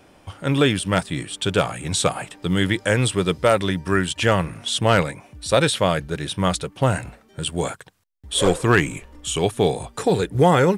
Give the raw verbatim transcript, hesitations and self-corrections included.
and leaves Matthews to die inside. The movie ends with a badly bruised John smiling, satisfied that his master plan has worked. Saw three, Saw four. Call it wild,